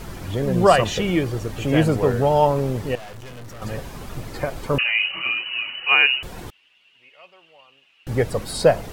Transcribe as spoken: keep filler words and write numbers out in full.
Jinin's right, something. She uses a She uses word. the wrong... Yeah, Jinin's on it. Term- the other one gets upset.